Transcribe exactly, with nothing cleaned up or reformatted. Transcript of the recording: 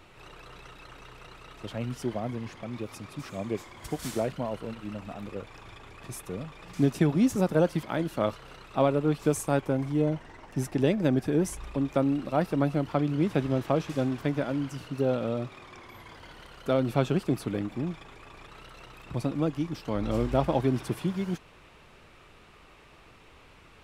Wahrscheinlich nicht so wahnsinnig spannend jetzt zum Zuschauen. Wir gucken gleich mal auf irgendwie noch eine andere Piste. In der Theorie ist es halt relativ einfach, aber dadurch, dass halt dann hier dieses Gelenk in der Mitte ist und dann reicht ja manchmal ein paar Millimeter, die man falsch steht, dann fängt er an, sich wieder äh, da in die falsche Richtung zu lenken. Muss dann immer gegensteuern, aber darf man auch wieder nicht zu viel gegensteuern.